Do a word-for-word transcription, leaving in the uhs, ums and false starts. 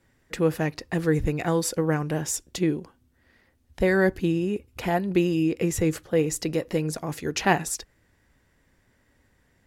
to affect everything else around us too. Therapy can be a safe place to get things off your chest.